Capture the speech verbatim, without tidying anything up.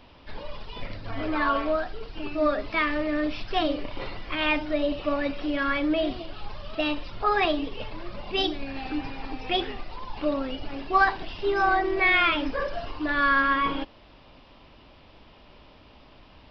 When I walked down the street, everybody I meet says, "Oi, big, big boy, what's your name?" My